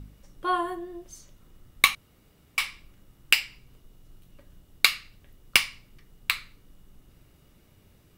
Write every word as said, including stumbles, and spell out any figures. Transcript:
buns.